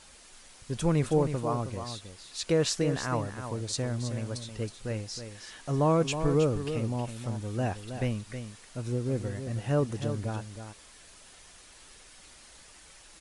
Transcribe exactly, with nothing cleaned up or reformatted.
The twenty-fourth of August, scarcely an hour before the ceremony was to take place, a large pirogue came off from the left bank of the river and held the Jangada.